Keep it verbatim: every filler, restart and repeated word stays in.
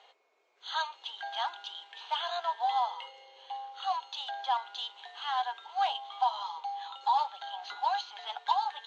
Humpty Dumpty sat on a wall. Humpty Dumpty had a great fall. All the king's horses and all the